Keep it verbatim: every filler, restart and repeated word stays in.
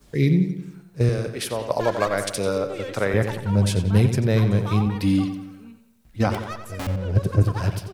in uh, is wel de allerbelangrijkste traject om mensen mee te nemen in die, ja, uh, het, het, het